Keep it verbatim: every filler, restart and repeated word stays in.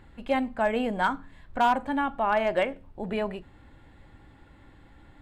കഴിയുന്ന പ്രാർത്ഥനാ പായകൾ ഉപയോഗിക്കും.